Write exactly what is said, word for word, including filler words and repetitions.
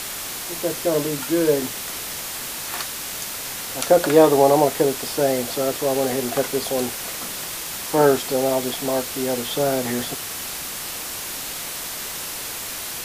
I think that's going to be good. I cut the other one. I'm going to cut it the same, so that's why I went ahead and cut this one first, and I'll just mark the other side here.